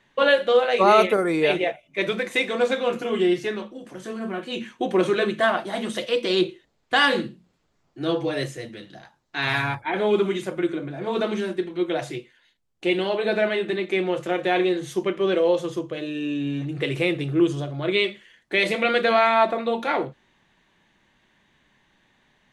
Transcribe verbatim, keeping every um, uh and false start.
Toda, toda la idea, toda la teoría. La idea, que tú te sí, que uno se construye diciendo, uh, por eso viene por aquí, uh, por eso le evitaba, ya yo sé, este, tan. No puede ser, ¿verdad? A, a mí me gusta mucho esa película, ¿verdad? A mí me gusta mucho ese tipo de películas así. Que no obligatoriamente tiene que mostrarte a alguien súper poderoso, súper inteligente incluso, o sea, como alguien que simplemente va atando cabo.